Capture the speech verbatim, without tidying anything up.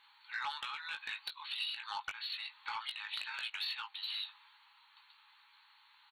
Landol est officiellement classé parmi les villages de Serbie.